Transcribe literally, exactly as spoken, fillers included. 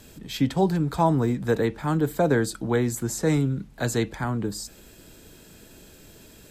She told him calmly that a pound of feathers weighs the same as a pound of